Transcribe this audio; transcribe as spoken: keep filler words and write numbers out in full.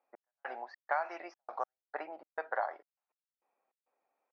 I canali musicali risalgono ai primi di febbraio.